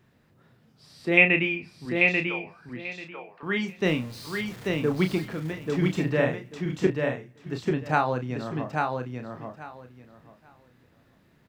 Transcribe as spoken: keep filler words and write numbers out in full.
Sanity, sanity, restore. Three things, three things that we can commit that to we can today, to today. This mentality in our mentality in our heart.